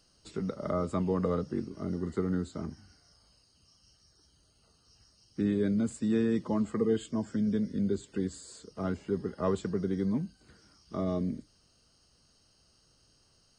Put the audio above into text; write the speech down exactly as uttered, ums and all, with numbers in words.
സംഭവം ഡെവലപ്പ് ചെയ്തു. അതിനെക്കുറിച്ചുള്ള ന്യൂസാണ്. ഈ N S C I confederation of Indian industries ആവശ്യപ്പെട്ടിരിക്കുന്നു